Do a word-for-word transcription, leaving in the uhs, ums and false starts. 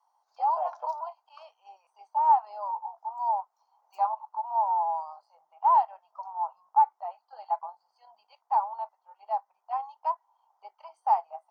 Y ahora, ¿cómo es que eh, se sabe o, o cómo, digamos, cómo se enteraron y cómo impacta esto de la concesión directa a una petrolera británica de tres áreas?